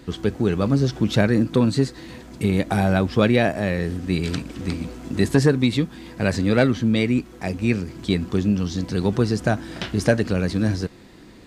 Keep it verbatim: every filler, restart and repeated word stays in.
Los P Q R. Vamos a escuchar entonces eh, a la usuaria eh, de, de, de este servicio, a la señora Luzmeri Aguirre, quien pues nos entregó pues esta, estas declaraciones.